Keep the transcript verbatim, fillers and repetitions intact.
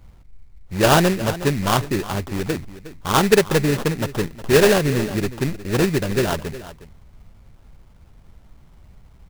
யானம் மற்றும் மாசு ஆகியவை ஆந்திர பிரதேசம் மற்றும் கேரளாவில் இருக்கும் உறைவிடங்கள் ஆகும்.